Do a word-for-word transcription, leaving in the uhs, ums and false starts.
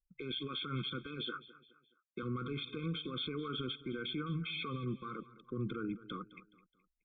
és la sensatesa, i al mateix temps les seues aspiracions són en part contradictòries.